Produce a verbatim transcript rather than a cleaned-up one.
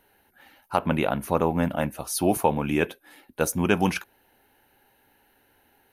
Hat man die Anforderungen einfach so formuliert, dass nur der Wunsch